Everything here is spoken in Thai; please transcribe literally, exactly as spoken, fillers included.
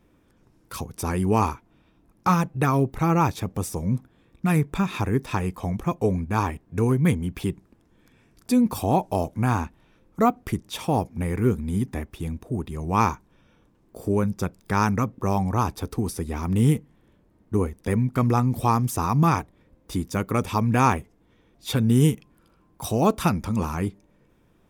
เข้าใจว่าอาจเดาพระราชประสงค์ในพระหฤทัยของพระองค์ได้โดยไม่มีผิดจึงขอออกหน้ารับผิดชอบในเรื่องนี้แต่เพียงผู้เดียวว่าควรจัดการรับรองราชทูตสยามนี้ด้วยเต็มกำลังความสามารถที่จะกระทำได้ฉะนี้ขอท่านทั้งหลาย